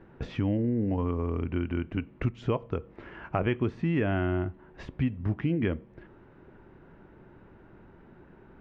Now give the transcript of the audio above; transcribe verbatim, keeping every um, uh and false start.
euh, de, de, de toutes sortes, avec aussi un speed booking.